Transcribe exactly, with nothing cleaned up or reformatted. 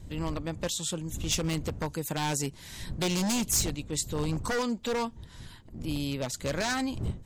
non abbiamo perso semplicemente poche frasi dell'inizio di questo incontro di Vasco Errani.